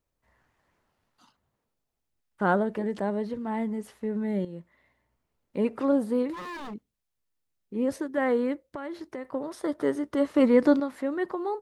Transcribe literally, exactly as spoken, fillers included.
Falam que ele tava demais nesse filme aí. Inclusive, isso daí pode ter com certeza interferido no filme como um